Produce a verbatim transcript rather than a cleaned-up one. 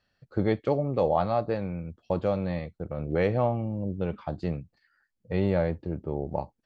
그게 조금 더 완화된 버전의 그런 외형을 가진 에이아이들도 막